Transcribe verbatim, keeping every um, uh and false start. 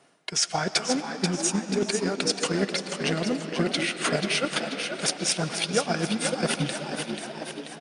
Des Weiteren initiierte er das Projekt German-British Friendship, das bislang vier Alben veröffentlicht.